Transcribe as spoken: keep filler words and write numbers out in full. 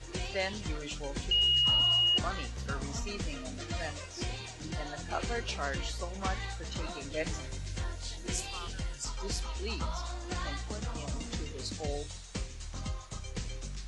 Then you equal to money for receiving an offense, and the cutler charged so much for taking Benson. His father was displeased and put him to his old